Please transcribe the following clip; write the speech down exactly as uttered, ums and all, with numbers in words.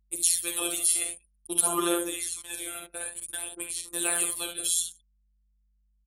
Hiç şüphe değil ki bu tavırları değiştirmeleri yönünden ikna etmek için neler yapılabilir?